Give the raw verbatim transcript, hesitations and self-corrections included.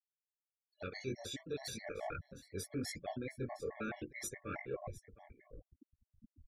La vegetación de la sierra es principalmente matorral estepario.